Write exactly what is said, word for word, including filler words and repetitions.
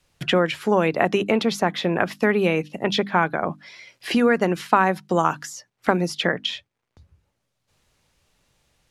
George Floyd at the intersection of thirty-eighth and Chicago, fewer than five blocks from his church.